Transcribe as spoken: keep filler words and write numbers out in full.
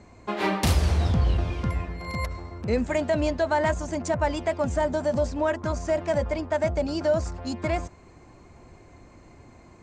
Enfrentamiento a balazos en Chapalita con saldo de dos muertos, cerca de treinta detenidos y tres